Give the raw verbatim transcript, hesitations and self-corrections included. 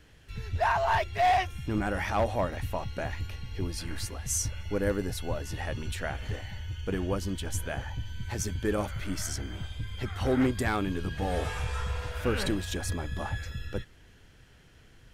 Not like this! No matter how hard I fought back, it was useless. Whatever this was, it had me trapped there. But it wasn't just that. As it bit off pieces of me, it pulled me down into the bowl. First it was just my butt, but